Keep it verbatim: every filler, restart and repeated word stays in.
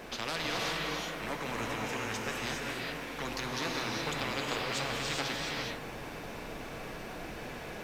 salarios, no como retribución en especie, contribuyendo al impuesto a la renta de personas físicas y